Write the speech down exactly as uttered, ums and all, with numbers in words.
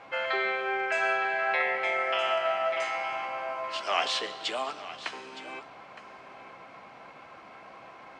So I said, John, I said, John,